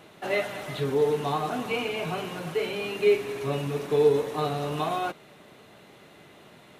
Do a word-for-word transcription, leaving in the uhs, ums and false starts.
जो मांगे हम देंगे, हमको अमान